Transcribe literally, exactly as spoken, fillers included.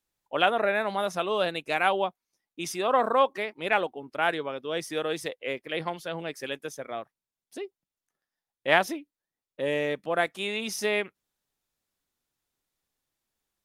Orlando René nos manda saludos de Nicaragua. Isidoro Roque, mira lo contrario, para que tú veas, Isidoro dice, eh, Clay Holmes es un excelente cerrador. Sí, es así. Eh, por aquí dice,